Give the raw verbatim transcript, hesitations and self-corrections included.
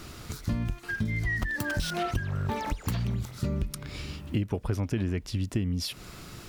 Et pour présenter les activités et missions